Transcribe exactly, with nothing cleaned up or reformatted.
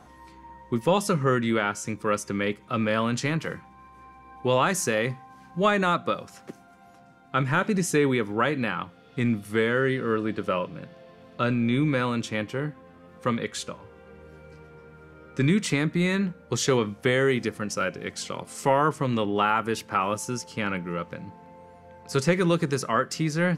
We've also heard you asking for us to make a male enchanter. Well, I say, why not both? I'm happy to say we have right now, in very early development, a new male enchanter from Ixtal. The new champion will show a very different side to Ixtal, far from the lavish palaces Kiana grew up in. So take a look at this art teaser